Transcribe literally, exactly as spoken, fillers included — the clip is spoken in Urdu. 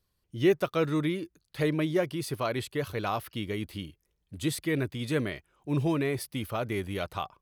یہ تقرری تھیمَیّا کی سفارش کے خلاف کی گئی تھی، جس کے نتیجے میں انہوں نے استعفیٰ دے دیا تھا۔